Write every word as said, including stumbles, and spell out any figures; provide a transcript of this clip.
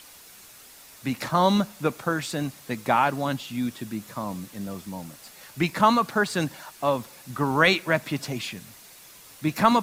Become the person that God wants you to become in those moments. Become a person of great reputation. Become a